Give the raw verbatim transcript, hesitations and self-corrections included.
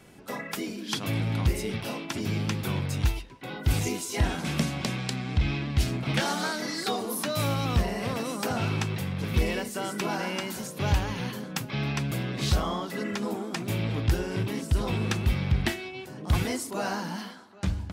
Quantique. Chante le quantique. Quantique. Quantique. Physicien. Comme un oiseau. Et la somme des histoires. Change le nom de maison en espoir.